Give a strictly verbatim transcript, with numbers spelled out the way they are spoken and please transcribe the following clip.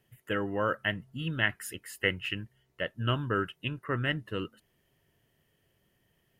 if there were an Emacs extension that numbered incremental